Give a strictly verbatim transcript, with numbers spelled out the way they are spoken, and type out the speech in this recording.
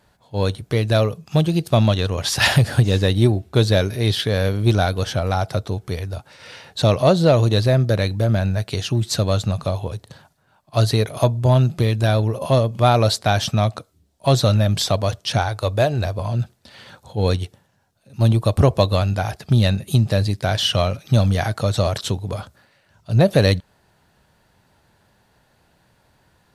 hogy például mondjuk itt van Magyarország, hogy ez egy jó, közel és világosan látható példa. Szóval azzal, hogy az emberek bemennek és úgy szavaznak, ahogy, azért abban például a választásnak az a nem szabadsága benne van, hogy mondjuk a propagandát milyen intenzitással nyomják az arcukba. A ne feledj,